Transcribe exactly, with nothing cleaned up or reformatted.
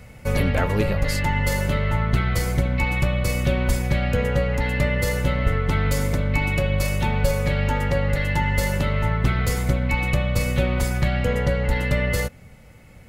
in Beverly Hills.